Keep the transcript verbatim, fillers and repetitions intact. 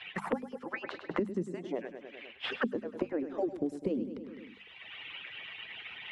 When we reached this decision, she was in a very hopeful state.